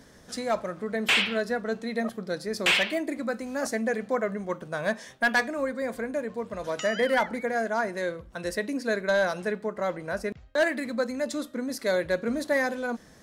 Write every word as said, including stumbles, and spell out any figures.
அப்புறம் two times கொடுத்தாச்சு, அப்புறம் த்ரீ டைம்ஸ் கொடுத்தாச்சு. ஸோ செகண்ட் ட்ரிக்கு பார்த்தீங்கன்னா சென்டர் ரிப்போர்ட் அப்படின்னு போட்டிருந்தாங்க. நான் டக்குன்னு ஓடி போய் என் ஃப்ரெண்டை ரிப்போர்ட் பண்ண பார்த்தேன். டேரி அப்படி கிடையாதுடா, இது அந்த செட்டிங்ஸில் இருக்கிற அந்த ரிப்போர்ட்டா அப்படின்னா. சரி தேர்ட் ட்ரிக்கு பார்த்தீங்கன்னா சூஸ் ப்ரிமிஸ் கேவிட்ட. ப்ரிமிஸ்னா யாரும் இல்லை,